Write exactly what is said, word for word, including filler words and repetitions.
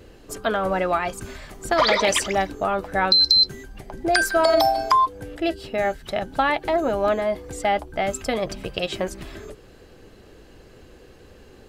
on our device. So let's just select one from this one, click here to apply, and we want to set this to notifications.